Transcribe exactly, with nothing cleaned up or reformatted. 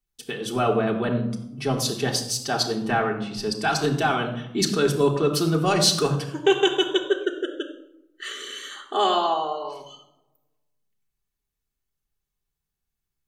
bit as well, where when John suggests Dazzling Darren, she says, Dazzling Darren, he's closed more clubs than the Vice Squad. Oh.